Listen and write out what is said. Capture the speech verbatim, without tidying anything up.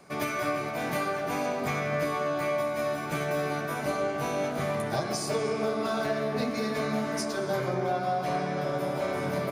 And so my mind begins to memorize